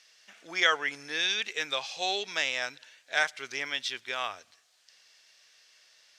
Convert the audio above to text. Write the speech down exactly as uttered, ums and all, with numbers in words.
we are renewed in the whole man after the image of God.